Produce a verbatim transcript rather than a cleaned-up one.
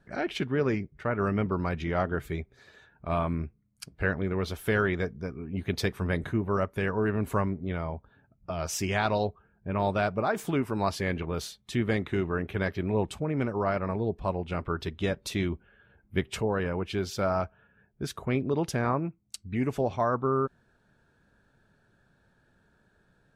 I should really try to remember my geography. Um, apparently there was a ferry that, that you can take from Vancouver up there, or even from, you know, uh, Seattle and all that. But I flew from Los Angeles to Vancouver and connected in a little twenty minute ride on a little puddle jumper to get to Victoria, which is, uh, this quaint little town, beautiful harbor.